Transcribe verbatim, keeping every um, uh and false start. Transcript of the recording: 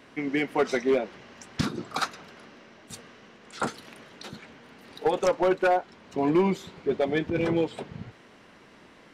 bien fuerte aquí adentro. Otra puerta con luz que también tenemos